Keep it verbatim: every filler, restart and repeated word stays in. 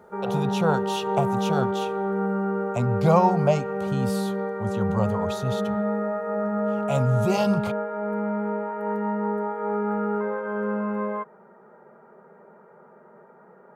to the church, at the church, and go make peace with your brother or sister. And then